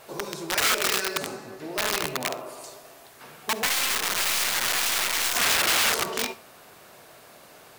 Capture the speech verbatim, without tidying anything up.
whose way is blameless.